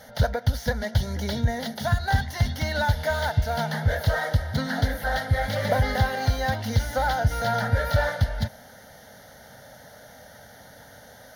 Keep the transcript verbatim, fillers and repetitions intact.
labda tuseme kingine. Zanati kila kata bandari ya kisasa.